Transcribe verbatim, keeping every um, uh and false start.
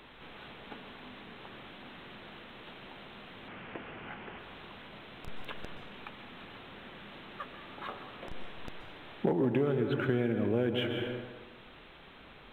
What we're doing is creating a ledge